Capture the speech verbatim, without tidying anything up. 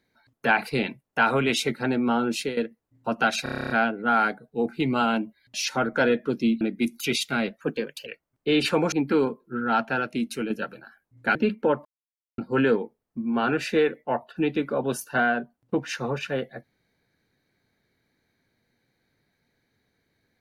দেখেন, তাহলে সেখানে মানুষের হতাশা, রাগ, অভিমান, সরকারের প্রতি বিতৃষ্ণায় ফুটে ওঠে। এই সমস্যা কিন্তু রাতারাতি চলে যাবে না। কার্তিক পতন হলেও মানুষের অর্থনৈতিক অবস্থার খুব সহসাই